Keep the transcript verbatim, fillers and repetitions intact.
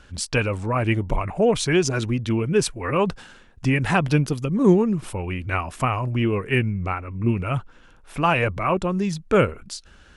Instead of riding upon horses, as we do in this world, the inhabitants of the moon, for we now found we were in Madame Luna, fly about on these birds.